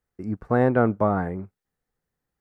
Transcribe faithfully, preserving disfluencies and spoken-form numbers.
that you planned on buying